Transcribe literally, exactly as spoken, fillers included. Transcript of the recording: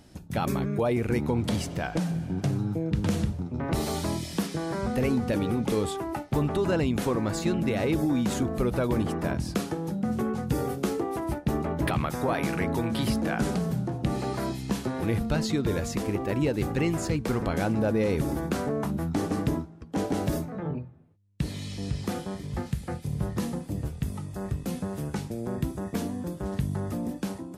Camacuay Reconquista. treinta minutos con toda la información de AEBU y sus protagonistas. Camacuay Reconquista. Un espacio de la Secretaría de Prensa y Propaganda de AEBU.